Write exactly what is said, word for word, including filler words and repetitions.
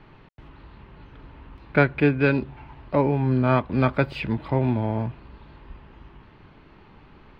Ka kedan a umnak na ka chim kho maw?